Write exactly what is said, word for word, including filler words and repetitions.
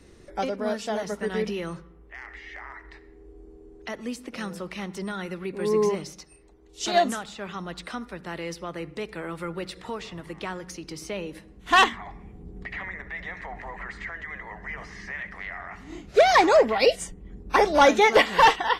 Other it was less than dude? ideal. I'm shocked. At least the Council can't deny the Reapers Ooh. exist. Shields. But I'm not sure how much comfort that is while they bicker over which portion of the galaxy to save. Ha! Becoming the big info brokers turned you into a real cynic, Liara. Yeah, I know, right? I like it.